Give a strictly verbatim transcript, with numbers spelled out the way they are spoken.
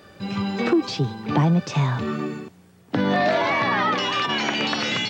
Poochie by Mattel.